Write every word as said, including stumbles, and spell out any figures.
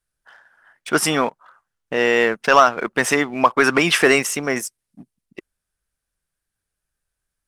Tipo assim, ó, é, sei lá, eu pensei uma coisa bem diferente, assim, mas